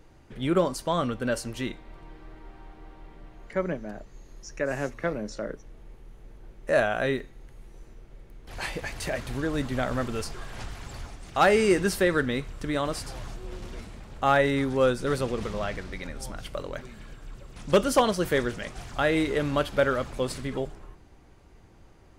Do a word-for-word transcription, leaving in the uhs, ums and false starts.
You don't spawn with an S M G. Covenant map. It's gotta have Covenant stars. Yeah, I, I, I, I really do not remember this. I this favored me, to be honest. I was there was a little bit of lag at the beginning of this match, by the way, but this honestly favors me. I am much better up close to people.